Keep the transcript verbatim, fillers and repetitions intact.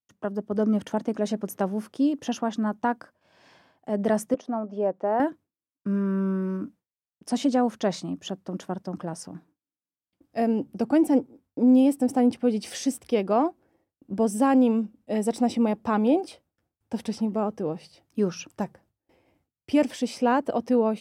prawdopodobnie w czwartej klasie podstawówki, przeszłaś na tak drastyczną dietę. Co się działo wcześniej, przed tą czwartą klasą? Do końca nie jestem w stanie ci powiedzieć wszystkiego, bo zanim zaczyna się moja pamięć, to wcześniej była otyłość. Już? Tak. Pierwszy ślad, otyłość